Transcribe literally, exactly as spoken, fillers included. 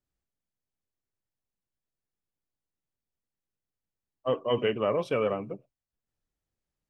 O- ok, claro, sí, adelante.